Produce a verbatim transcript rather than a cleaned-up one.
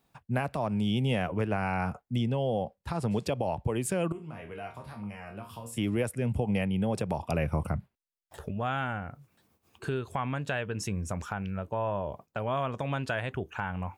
ณตอนนี้เนี่ยเวลานีโน่ถ้าสมมุติจะบอกโปรดิวเซอร์รุ่นใหม่เวลาเขาทำงานแล้วเขาซีเรียสเรื่องพวกนี้นีโน่จะบอกอะไรเขาครับผมว่าคือความมั่นใจเป็นสิ่งสำคัญแล้วก็แต่ว่าเราต้องมั่นใจให้ถูกทางเนาะ